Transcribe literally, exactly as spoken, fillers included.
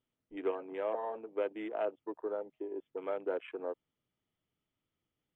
ایرانیان، ولی عرض بکنم که اسم من در شناسنامه